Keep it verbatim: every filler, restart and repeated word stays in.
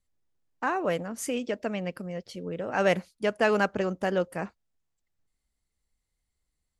Ah, bueno, sí, yo también he comido chigüiro. A ver, yo te hago una pregunta loca.